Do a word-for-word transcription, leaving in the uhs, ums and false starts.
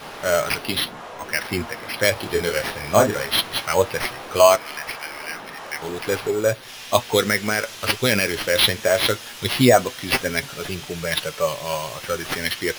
az a kis, akár szintek is fel tudja növeszteni nagyra, és, és már ott lesz egy Clark, ott lesz belőle, akkor meg már azok olyan erős versenytársak, hogy hiába küzdenek az inkumbens, tehát a, a, a tradicionális piac